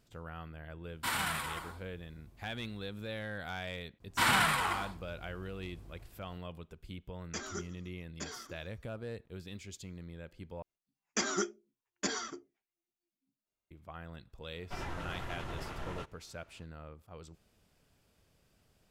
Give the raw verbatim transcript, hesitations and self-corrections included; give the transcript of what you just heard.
around there. I lived in that neighborhood, and having lived there, I it's odd, but I really like fell in love with the people and the community and the aesthetic of it. It was interesting to me that people a violent place, and I had this total perception of I was